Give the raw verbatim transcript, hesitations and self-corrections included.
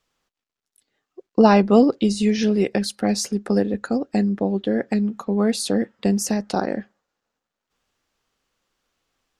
Libel is usually expressly political and bolder and coarser than satire.